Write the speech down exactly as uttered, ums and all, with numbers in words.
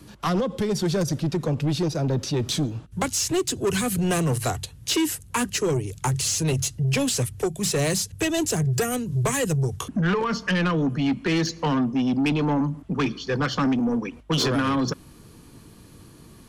are not paying social security contributions under tier two. But S N I T would have none of that. Chief Actuary at S N I T, Joseph Poku, says payments are done by the book. Lowest earner will be based on the minimum wage, the national minimum wage, which right. is now